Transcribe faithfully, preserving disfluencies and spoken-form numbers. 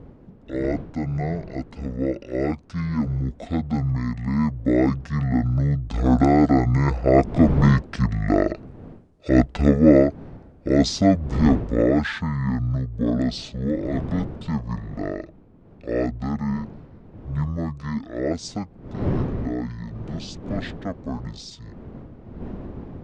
ಆತನ ಅಥವಾ ಆಕೆಯ ಮುಖದ ಮೇಲೆ ಬಾಗಿಲನ್ನು ಧಡಾರನೆ ಹಾಕಬೇಕಿಲ್ಲ ಅಥವಾ ಅಸಭ್ಯ ಭಾಷೆಯನ್ನು ಬಳಸುವ ಅಗತ್ಯವಿಲ್ಲ. ಆದರೆ ನಿಮಗೆ ಆಸಕ್ತಿಯಿಲ್ಲ ಎಂದು ಸ್ಪಷ್ಟಪಡಿಸಿ.